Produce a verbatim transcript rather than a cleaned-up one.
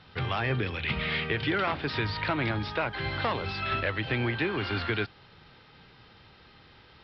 Reliability. If your office is coming unstuck, call us. Everything we do is as good as...